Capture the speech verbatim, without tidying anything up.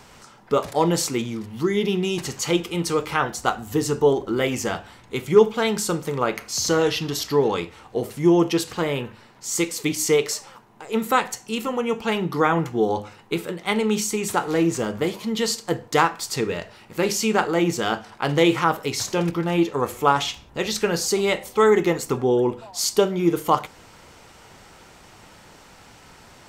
But honestly, you really need to take into account that visible laser. If you're playing something like Search and Destroy, or if you're just playing six v six, in fact, even when you're playing Ground War, if an enemy sees that laser, they can just adapt to it. If they see that laser and they have a stun grenade or a flash, they're just going to see it, throw it against the wall, stun you the fuck.